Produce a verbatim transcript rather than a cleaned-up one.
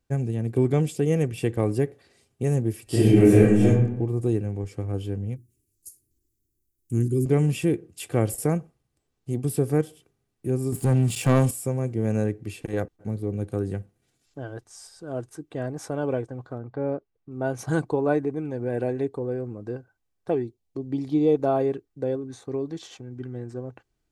Hem de yani Gılgamış'ta yine bir şey kalacak. Yine bir fikir yürüyeceğim. Burada da yine boşa harcamayayım. Yani Gılgamış'ı çıkarsan iyi, bu sefer yazıdan şansıma güvenerek bir şey yapmak zorunda kalacağım. Evet artık yani sana bıraktım kanka. Ben sana kolay dedim de be, herhalde kolay olmadı. Tabii bu bilgiye dair dayalı bir soru olduğu için şimdi bilmediğin zaman